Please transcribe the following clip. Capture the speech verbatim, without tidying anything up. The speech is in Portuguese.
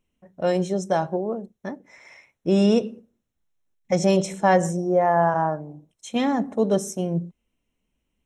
Anjos da Rua, né? E a gente fazia, tinha tudo assim,